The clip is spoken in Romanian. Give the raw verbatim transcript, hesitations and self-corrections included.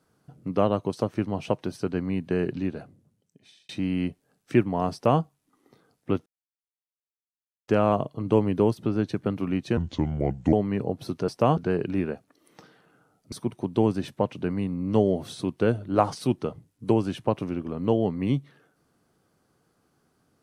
dar a costat firma șapte sute de mii de lire. Și firma asta plătea în două mii douăsprezece pentru licență două mii opt sute de lire. Crescut cu douăzeci și patru de mii nouă sute la sută. douăzeci și patru virgulă nouă mii